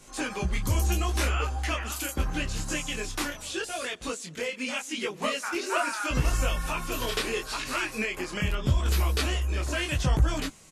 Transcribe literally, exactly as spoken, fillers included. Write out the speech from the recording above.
Timber, we go to November. Couple stripper bitches taking inscriptions. Throw that pussy, baby, I see your whiz. These niggas feeling myself, I feel on bitch. I hate niggas, man, the Lord is my witness. Say that y'all real.